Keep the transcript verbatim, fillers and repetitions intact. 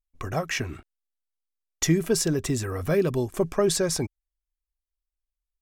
production. Two facilities are available for process and